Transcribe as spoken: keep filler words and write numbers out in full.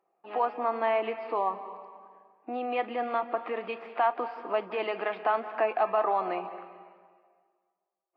Познанное лицо. Немедленно подтвердить статус в отделе гражданской обороны.